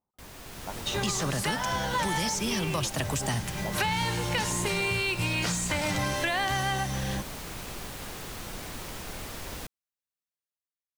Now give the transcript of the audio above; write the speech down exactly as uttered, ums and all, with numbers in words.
I sobretot, poder ser al vostre costat. Fem que sigui sempre